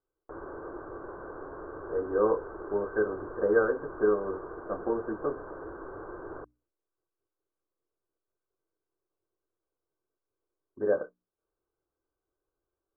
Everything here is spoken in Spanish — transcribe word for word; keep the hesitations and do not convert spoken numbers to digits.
Eh, yo puedo ser distraído a veces, pero tampoco soy tonto. Mira,